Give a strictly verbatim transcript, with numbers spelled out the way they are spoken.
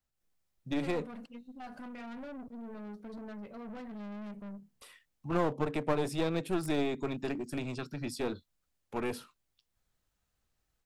Yo Pero dije, porque o sea, cambiaban los, los personajes, o bueno, el muñeco. no, porque parecían hechos de, con inteligencia artificial. Por eso.